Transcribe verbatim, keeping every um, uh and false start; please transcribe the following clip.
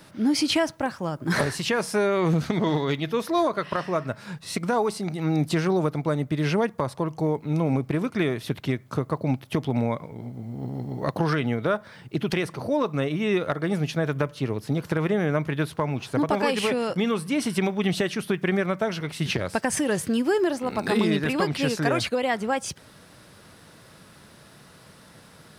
Ну, сейчас прохладно. Сейчас ну, не то слово, как прохладно. Всегда осень тяжело в этом плане переживать, поскольку ну, мы привыкли все-таки к какому-то теплому окружению, да, и тут резко холодно, и организм начинает адаптироваться. Некоторое время нам придется помучиться. Ну, а потом вроде еще... бы минус десять, и мы будем себя чувствовать примерно так же, как сейчас. Пока сырость не вымерзла, пока и мы не привыкли. Короче говоря, одевайтесь